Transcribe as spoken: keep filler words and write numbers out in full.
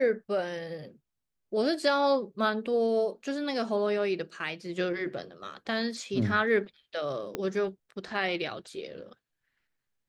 日本我是知道蛮多，就是那个喉咙优椅的牌子就是日本的嘛，但是其他日本的我就不太了解了。